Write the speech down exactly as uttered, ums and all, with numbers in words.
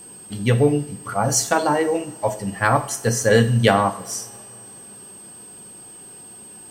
Regierung die Preisverleihung auf den Herbst desselben Jahres.